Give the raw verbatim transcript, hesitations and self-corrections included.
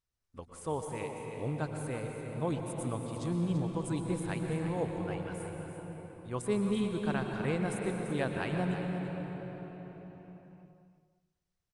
独創性、音楽性のいつつの基準に基づいて採点を行います。予選リーグから華麗なステップやダイナミック